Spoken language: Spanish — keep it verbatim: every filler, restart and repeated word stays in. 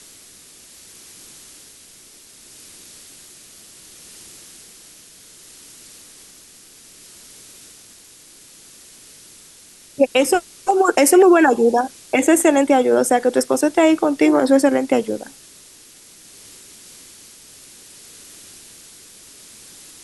Eso, es mu- eso es muy buena ayuda. Es excelente ayuda. O sea, que tu esposo esté ahí contigo, eso es excelente ayuda.